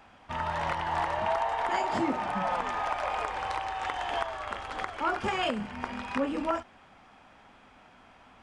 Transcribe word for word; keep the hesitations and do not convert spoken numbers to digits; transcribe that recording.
Thank you. Okay, well, you want